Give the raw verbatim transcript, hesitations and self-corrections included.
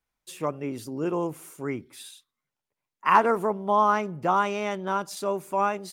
from these little freaks. Out of her mind, Diane Not So Fine